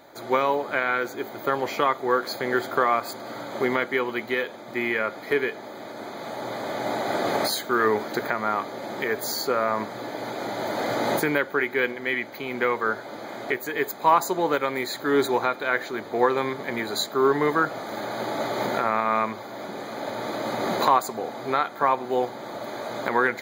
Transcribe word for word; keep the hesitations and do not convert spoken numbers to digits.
As well as, if the thermal shock works, fingers crossed, we might be able to get the uh, pivot screw to come out. It's um, it's in there pretty good, and it may be peened over. It's it's possible that on these screws we'll have to actually bore them and use a screw remover. Um, possible, not probable, and we're going to